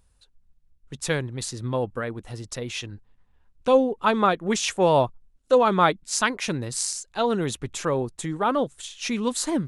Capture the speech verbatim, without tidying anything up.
returned Missus Mowbray with hesitation. Though I might wish for, though I might sanction this, Eleanor is betrothed to Ranulph. She loves him.